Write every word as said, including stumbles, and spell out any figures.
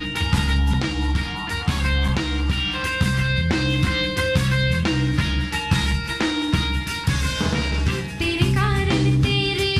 तेरे कारण तेरे